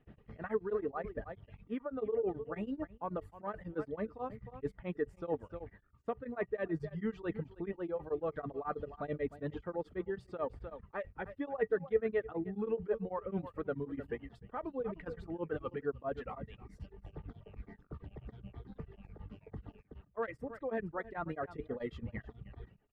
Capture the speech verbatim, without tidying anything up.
And I really like that. Even the little ring on the front in this loincloth is painted silver. Something like that is usually completely overlooked on a lot of the Playmates Ninja Turtles figures, so I, I feel like they're giving it a little bit more oomph for the movie figures, probably because there's a little bit of a bigger budget on these. Alright, so let's go ahead and break down the articulation here.